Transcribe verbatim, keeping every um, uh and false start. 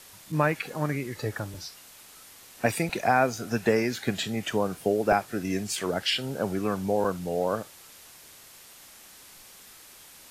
Mike, I want to get your take on this. I think as the days continue to unfold after the insurrection and we learn more and more